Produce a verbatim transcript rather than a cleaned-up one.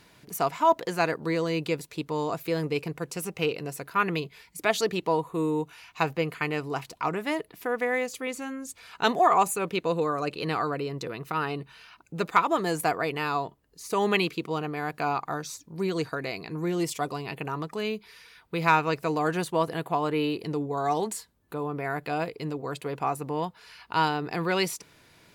self-help is that it really gives people a feeling they can participate in this economy, especially people who have been kind of left out of it for various reasons, um, or also people who are like in it already and doing fine. The problem is that right now, so many people in America are really hurting and really struggling economically. We have like the largest wealth inequality in the world. Go America in the worst way possible. Um, and really st-